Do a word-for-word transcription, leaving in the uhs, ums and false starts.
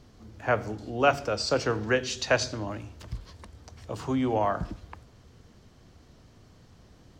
have left us such a rich testimony of who you are.